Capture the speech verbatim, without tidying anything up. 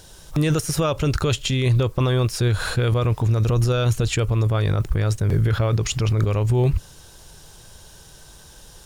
Nie dostosowała prędkości do panujących warunków na drodze, straciła panowanie nad pojazdem i wjechała do przydrożnego rowu.